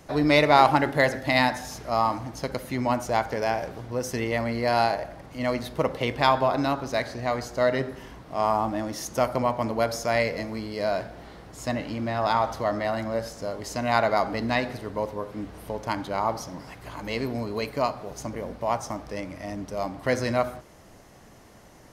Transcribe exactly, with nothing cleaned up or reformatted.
We made about one hundred pairs of pants. Um, it took a few months after that publicity, and we, uh, you know, we just put a PayPal button up. Is actually how we started, um, and we stuck them up on the website, and we uh, sent an email out to our mailing list. Uh, we sent it out about midnight because we were both working full-time jobs, and we're like, God, maybe when we wake up, well, somebody will have bought something. And um, crazily enough,